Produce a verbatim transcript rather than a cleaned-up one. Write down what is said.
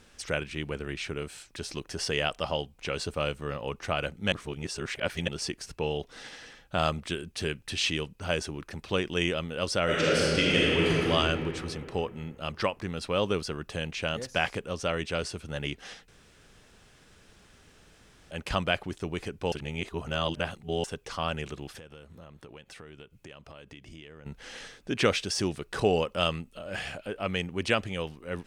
strategy, whether he should have just looked to see out the whole Joseph over or try to in the sixth ball um, to, to to shield Hazlewood completely. Um, Alzarri Joseph did get a wicket line, which was important. Um, dropped him as well. There was a return chance yes. back at Alzarri Joseph, and then he and come back with the wicket ball. Now that was a tiny little feather um, that went through that the umpire did here, and that Josh Da Silva caught. Um, I, I mean, we're jumping all,